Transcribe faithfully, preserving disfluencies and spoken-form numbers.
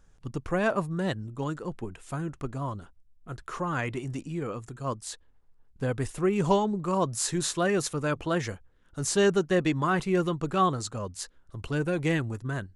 But the prayer of men going upward found Pegana, and cried in the ear of the gods, There be three home gods who slay us for their pleasure, and say that they be mightier than Pegana's gods, and play their game with men.